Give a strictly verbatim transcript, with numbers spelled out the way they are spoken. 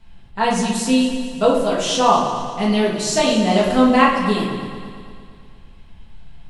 As you see, both are Shaw, and they're the same that have come back again.